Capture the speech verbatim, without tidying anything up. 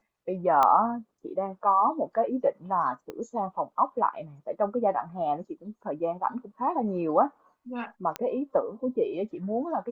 Bây giờ chị đang có một cái ý định là sửa sang phòng ốc lại này, tại trong cái giai đoạn hè nó chị cũng thời gian rảnh cũng khá là nhiều á, Dạ. mà cái ý tưởng của chị á, chị muốn là cái